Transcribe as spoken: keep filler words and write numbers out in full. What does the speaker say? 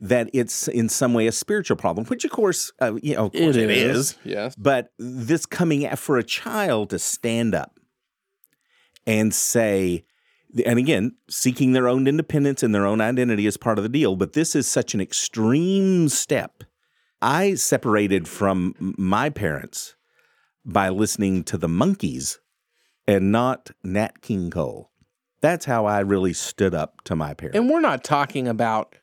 that it's in some way a spiritual problem, which of course, uh, you know, of course it, it is. is. Yes. But this coming out for a child to stand up and say, and again, seeking their own independence and their own identity is part of the deal, but this is such an extreme step. I separated from my parents by listening to the Monkees and not Nat King Cole. That's how I really stood up to my parents. And we're not talking about